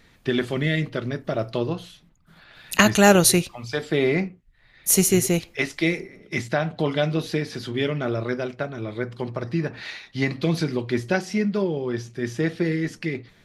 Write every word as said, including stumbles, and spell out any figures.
telefonía e internet para todos, Ah, claro, este, sí. con C F E, Sí, sí, sí. es que están colgándose, se subieron a la red Altán, a la red compartida. Y entonces lo que está haciendo este C F E es que